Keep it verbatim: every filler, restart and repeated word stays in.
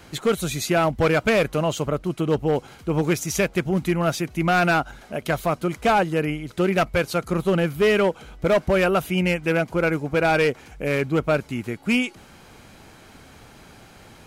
Il discorso si sia un po' riaperto, no? Soprattutto dopo, dopo questi sette punti in una settimana eh, che ha fatto il Cagliari. Il Torino ha perso a Crotone, è vero, però poi alla fine deve ancora recuperare eh, due partite. Qui